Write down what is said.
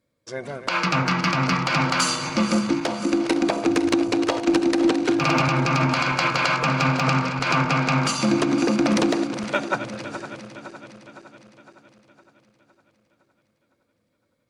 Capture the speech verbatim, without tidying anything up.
Same time.